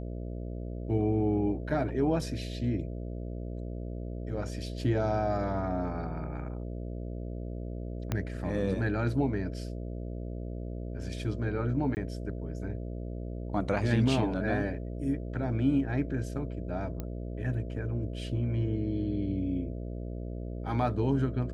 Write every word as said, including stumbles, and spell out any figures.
O... Cara, eu assisti. Eu assisti a. Como é que fala? Os É, melhores momentos. Assisti os melhores momentos depois, né? contra a Meu irmão, Argentina, né? é, e para mim a impressão que dava era que era um time amador jogando